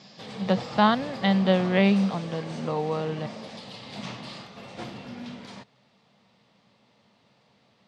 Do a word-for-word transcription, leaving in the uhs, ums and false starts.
The sun and the rain on the lower left.